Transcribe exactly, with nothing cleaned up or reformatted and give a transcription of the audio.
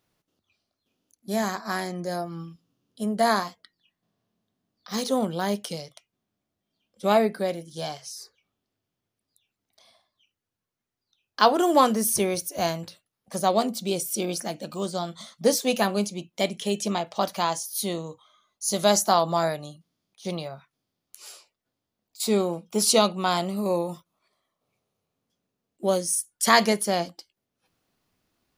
Yeah, and um, in that, I don't like it. Do I regret it? Yes. I wouldn't want this series to end because I want it to be a series like that goes on. This week, I'm going to be dedicating my podcast to Sylvester Omaroni Junior, to this young man who was targeted